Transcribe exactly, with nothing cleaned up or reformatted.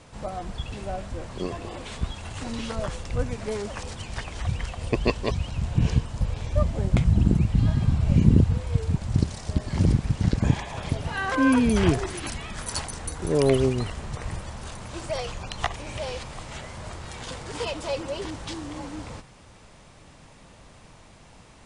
Um, she loves it. Mm-hmm. And look, look at Goose. Oh. He's safe. He's safe. You can't take me.